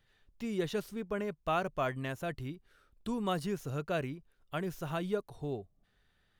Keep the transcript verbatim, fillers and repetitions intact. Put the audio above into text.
ती यशस्वीपणे पार पाडण्यासाठी तू माझी सहकारी आणि सहाय्यक हो.